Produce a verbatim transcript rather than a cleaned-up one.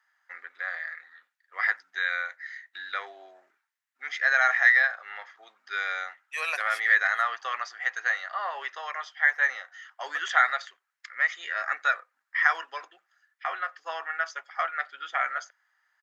بالله يعني الواحد لو مش قادر على حاجة المفروض يقول لك تمام يبعد عنها ويطور نفسه في حتة تانية اه ويطور نفسه في حاجة تانية او يدوس على نفسه ماشي. انت حاول برضو حاول انك تطور من نفسك وحاول انك تدوس على نفسك